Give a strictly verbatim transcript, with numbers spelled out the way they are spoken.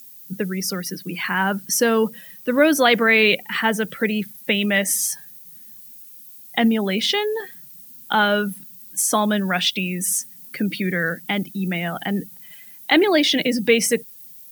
the resources we have. So the Rose Library has a pretty famous emulation of Salman Rushdie's computer and email. And emulation is basic.